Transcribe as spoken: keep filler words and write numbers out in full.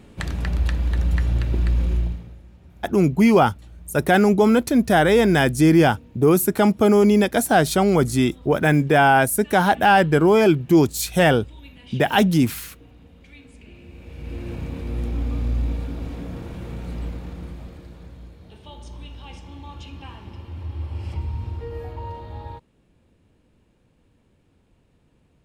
Haɗin gwiwa tsakanin gwamnatin tarayyar Najeriya da wasu kamfanoni na ƙasashen waje waɗanda suka haɗa da Royal Dutch Shell da Agif.